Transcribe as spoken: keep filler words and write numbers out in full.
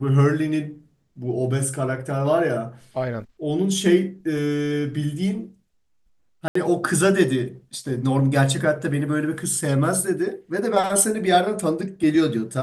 Bu Hurley'nin bu obez karakter var ya. Aynen. Onun şey e, bildiğin hani o kıza dedi işte norm gerçek hayatta beni böyle bir kız sevmez dedi. Ve de ben seni bir yerden tanıdık geliyor diyor.